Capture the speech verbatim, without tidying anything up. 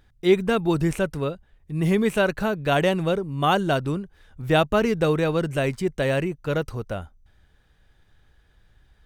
एकदा बोधिसत्व नेहमीसारखा गाड्यांवर माल लादून व्यापारी दौऱ्यावर जायची तयारी करत होता.